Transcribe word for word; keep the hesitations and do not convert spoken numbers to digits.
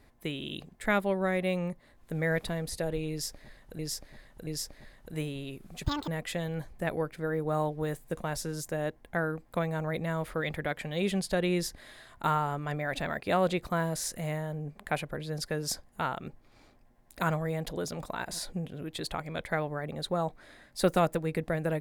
the travel writing, the maritime studies, these these the Japan connection that worked very well with the classes that are going on right now for Introduction to Asian Studies, uh, my maritime archaeology class, and Kasia Partizynska's um, on Orientalism class, which is talking about travel writing as well. So thought that we could bring that I